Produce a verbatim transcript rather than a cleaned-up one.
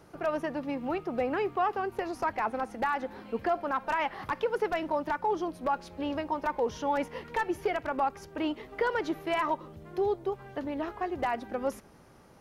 Para você dormir muito bem, não importa onde seja a sua casa, na cidade, no campo, na praia, aqui você vai encontrar conjuntos box spring, vai encontrar colchões, cabeceira para box spring, cama de ferro, tudo da melhor qualidade para você.